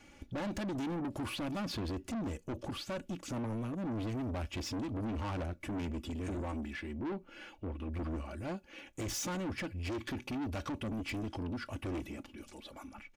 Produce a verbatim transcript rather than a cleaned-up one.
Ben tabii demin bu kurslardan söz ettim de o kurslar ilk zamanlarda müzenin bahçesinde, bugün hala tüm heybetiyle duran bir şey bu. Orada duruyor hala. Efsane uçak C kırk yedi Dakota'nın içinde kurulmuş atölyede yapılıyordu o zamanlar.